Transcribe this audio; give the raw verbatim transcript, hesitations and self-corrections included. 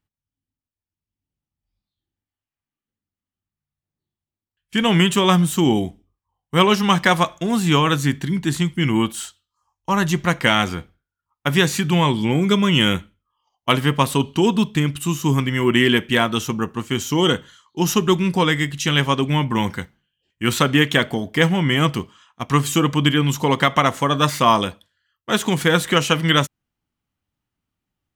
Finalmente o alarme soou. O relógio marcava onze horas e trinta e cinco minutos. Hora de ir para casa. Havia sido uma longa manhã. Oliver passou todo o tempo sussurrando em minha orelha piadas sobre a professora ou sobre algum colega que tinha levado alguma bronca. Eu sabia que a qualquer momento a professora poderia nos colocar para fora da sala, mas confesso que eu achava engraçado